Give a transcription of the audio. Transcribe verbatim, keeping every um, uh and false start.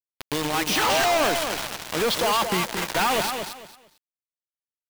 Like, oh, just off. Dallas